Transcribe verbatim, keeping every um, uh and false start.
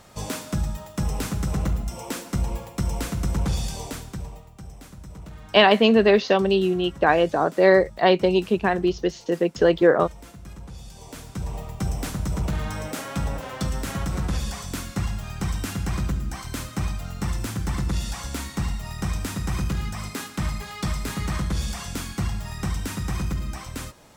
And I think that there's so many unique diets out there. I think it could kind of be specific to like your own.